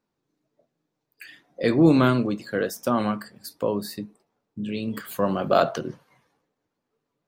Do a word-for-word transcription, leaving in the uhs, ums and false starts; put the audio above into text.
A woman with her stomach exposed drinks from a bottle.